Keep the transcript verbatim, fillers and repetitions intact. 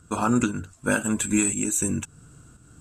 behandeln, während wir hier sind.